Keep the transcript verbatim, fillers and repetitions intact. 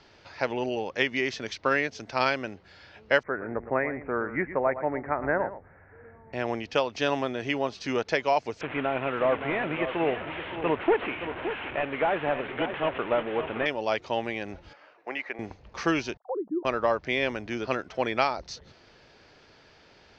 have a little aviation experience and time and effort, and the planes are used to Lycoming Continental. And when you tell a gentleman that he wants to uh, take off with fifty-nine hundred R P M, he gets a little, little twitchy. And the guys have a good comfort level with the name of Lycoming, and when you can cruise at one hundred R P M and do the one hundred twenty knots,